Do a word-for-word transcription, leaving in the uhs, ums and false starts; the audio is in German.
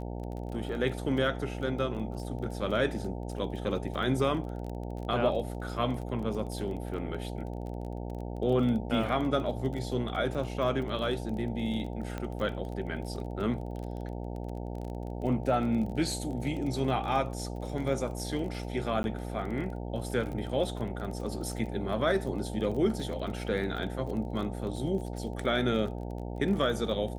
durch Elektromärkte schlendern und es tut mir zwar leid, die sind, glaube ich, relativ einsam, aber ja. auf Krampf Konversationen führen möchten. Und die ja. haben dann auch wirklich so ein Altersstadium erreicht, in dem die ein Stück weit auch dement sind. Ne? Und dann bist du wie in so einer Art Konversationsspirale gefangen, aus der du nicht rauskommen kannst. Also es geht immer weiter und es wiederholt sich auch an Stellen einfach und man versucht, so kleine Hinweise darauf